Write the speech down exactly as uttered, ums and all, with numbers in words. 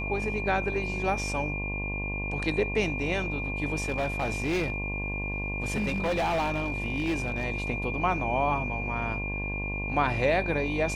coisa ligada à legislação, porque dependendo do que você vai fazer, você uhum. tem que olhar lá na Anvisa, né? Eles têm toda uma norma, uma, uma regra, e essa